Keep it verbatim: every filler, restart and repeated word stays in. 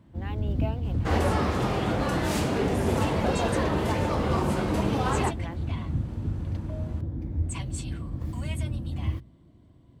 หน้านี้ก็ยังเห็นแบบนั้น